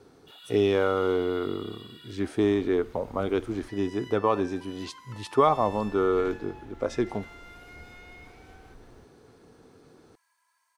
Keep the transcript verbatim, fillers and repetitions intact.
Et euh, j'ai fait, j'ai, bon, malgré tout, j'ai fait des, d'abord des études d'histoire avant de, de, de passer le concours.